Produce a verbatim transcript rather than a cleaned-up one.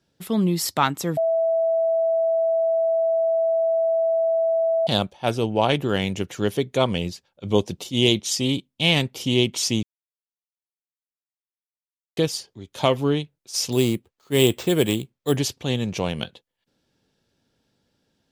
New sponsor. Hemp has a wide range of terrific gummies of both the T H C and T H C. Focus, recovery, sleep, creativity, or just plain enjoyment.